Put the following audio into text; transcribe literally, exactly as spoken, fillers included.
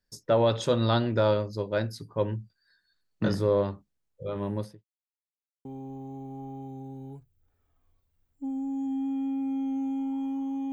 es dauert schon lang, da so reinzukommen. Hm. Also, äh, man muss sich.